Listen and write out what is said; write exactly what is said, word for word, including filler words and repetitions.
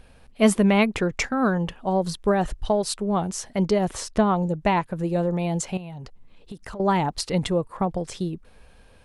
As the magter turned, Ulf's breath pulsed once, and death stung the back of the other man's hand. He collapsed into a crumpled heap.